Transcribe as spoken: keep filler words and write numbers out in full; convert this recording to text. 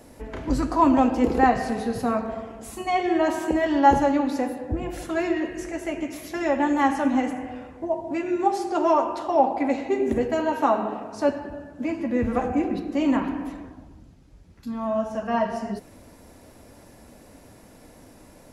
Och så kom de till ett värdshus och sa: snälla, snälla, sa Josef, min fru ska säkert föda när som helst. Och vi måste ha tak över huvudet i alla fall, så att vi inte behöver vara ute i natt. Ja, så värdshus.